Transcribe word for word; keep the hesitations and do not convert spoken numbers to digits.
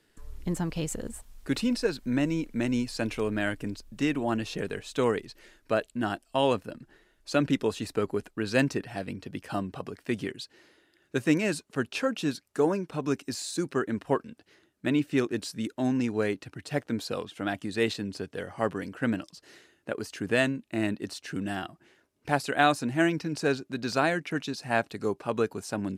in some cases. Coutinho says many, many Central Americans did want to share their stories, but not all of them. Some people she spoke with resented having to become public figures. The thing is, for churches, going public is super important. Many feel it's the only way to protect themselves from accusations that they're harboring criminals. That was true then, and it's true now. Pastor Allison Harrington says the desire churches have to go public with someone's